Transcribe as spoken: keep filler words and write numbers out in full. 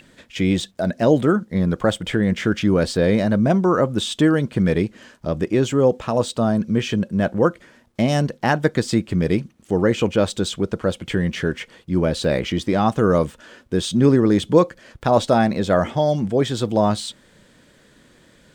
She's an elder in the Presbyterian Church U S A and a member of the steering committee of the Israel-Palestine Mission Network and advocacy committee for racial justice with the Presbyterian Church U S A. She's the author of this newly released book, Palestine is Our Home, Voices of Loss.